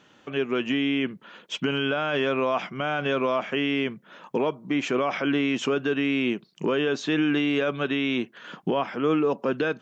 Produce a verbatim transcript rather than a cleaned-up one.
الرجيم بسم الله الرحمن الرحيم رب اشرح لي صدري ويسر لي أمري واحلل عقدة